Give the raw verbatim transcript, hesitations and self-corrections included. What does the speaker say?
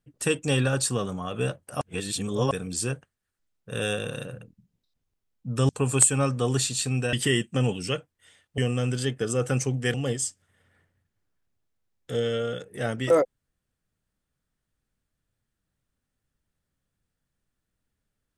Tekneyle açılalım abi. Gece şimdi lavlarımızı. Ee, dal profesyonel dalış için de iki eğitmen olacak. Yönlendirecekler. Zaten çok derinmeyiz. Ee, yani bir Evet.